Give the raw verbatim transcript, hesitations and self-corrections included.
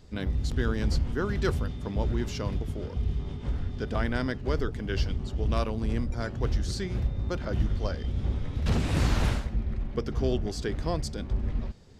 an experience very different from what we've shown before. The dynamic weather conditions will not only impact what you see, but how you play. But the cold will stay constant,